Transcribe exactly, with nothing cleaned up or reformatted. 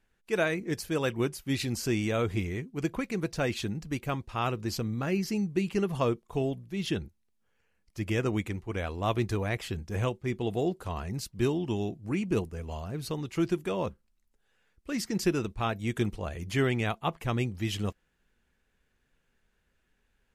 G'day, it's Phil Edwards, Vision C E O here, with a quick invitation to become part of this amazing beacon of hope called Vision. Together we can put our love into action to help people of all kinds build or rebuild their lives on the truth of God. Please consider the part you can play during our upcoming Vision of